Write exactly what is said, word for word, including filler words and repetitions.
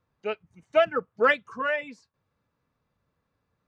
the, the Thunder break craze.